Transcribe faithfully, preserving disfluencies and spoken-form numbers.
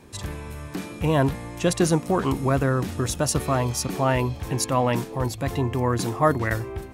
And, just as important whether we're specifying, supplying, installing, or inspecting doors and hardware,